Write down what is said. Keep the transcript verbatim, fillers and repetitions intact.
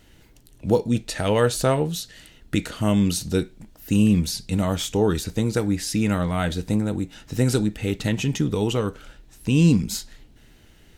What we tell ourselves becomes the themes in our stories, the things that we see in our lives, the thing that we, the things that we pay attention to, those are themes.